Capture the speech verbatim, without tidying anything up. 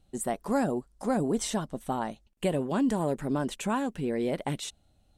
that grow, grow with Shopify. Get a one dollar per month trial period at